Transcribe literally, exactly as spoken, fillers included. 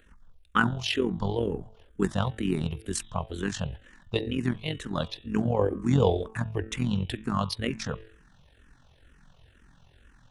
I will show below, without the aid of this proposition, that neither intellect nor will appertain to God's nature.